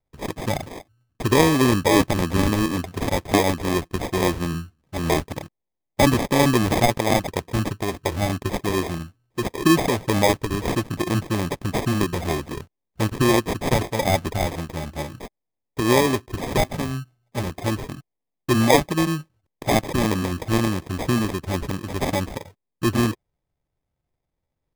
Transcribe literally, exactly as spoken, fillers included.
So, today we embark on a journey into the psychology of persuasion and marketing. Understanding the psychological principles behind persuasion is crucial for marketers seeking to influence consumer behavior and create successful advertising campaigns. The role of perception and attention. In marketing, capturing and maintaining a consumer's attention is essential. It means